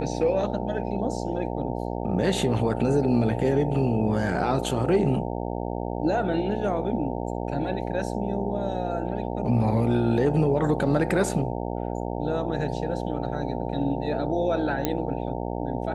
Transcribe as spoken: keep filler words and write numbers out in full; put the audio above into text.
بس هو اخد ملك لمصر، الملك فاروق. ماشي، ما هو اتنزل الملكية بابنه وقعد شهرين. لا، ما نرجع بابنه كملك رسمي، هو الملك فاروق. ما هو ابنه برضه كان ملك رسمي. لا، ما كانش رسمي ولا حاجة، ده كان أبوه هو اللي عينه بالحكم، ما ينفعش.